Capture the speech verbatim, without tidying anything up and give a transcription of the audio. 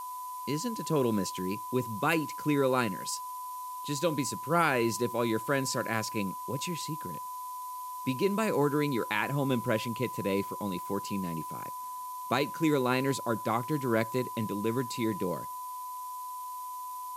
isn't a total mystery with Bite clear aligners. Just don't be surprised if all your friends start asking, what's your secret? Begin by ordering your at-home impression kit today for only fourteen ninety-five dollars. Bite clear aligners are doctor-directed and delivered to your door.